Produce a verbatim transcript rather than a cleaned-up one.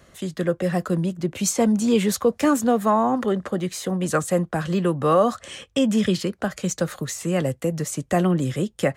Affiche de l'Opéra Comique depuis samedi et jusqu'au quinze novembre, une production mise en scène par Lille Aubord et dirigée par Christophe Rousset à la tête de ses talents lyriques.